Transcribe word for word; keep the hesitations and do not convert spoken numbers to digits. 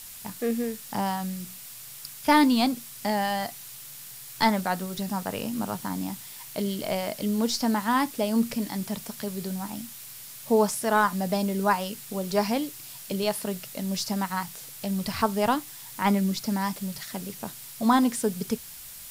ثانيا أنا بعد وجهة نظري مرة ثانية المجتمعات لا يمكن أن ترتقي بدون وعي. هو الصراع ما بين الوعي والجهل اللي يفرق المجتمعات المتحضرة عن المجتمعات المتخلفة. وما نقصد بتك